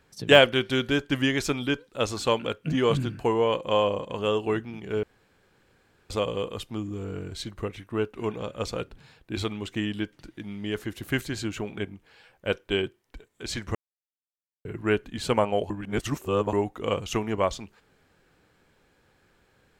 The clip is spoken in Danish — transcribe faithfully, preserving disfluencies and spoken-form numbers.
Ja, det, det, det, det virker sådan lidt, altså som, at de også lidt prøver at, at redde ryggen, øh, altså at, at smide øh, C D Projekt Red under, altså at det er sådan måske lidt en mere halvtreds halvtreds situation, end at øh, C D Projekt Red i så mange år har været Rogue, og Sony er bare sådan,